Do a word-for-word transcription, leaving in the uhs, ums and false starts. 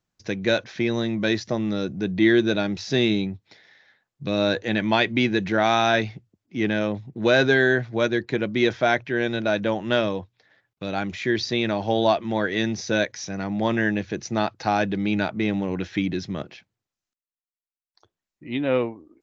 a gut feeling based on the, the deer that I'm seeing, but, and it might be the dry, you know, weather, weather could be a factor in it. I don't know, but I'm sure seeing a whole lot more insects, and I'm wondering if it's not tied to me not being able to feed as much. You know,